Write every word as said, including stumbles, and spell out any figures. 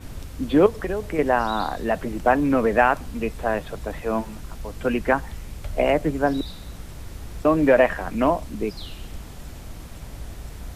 Yo creo que la, la principal novedad de esta exhortación apostólica es principalmente de orejas, ¿no? De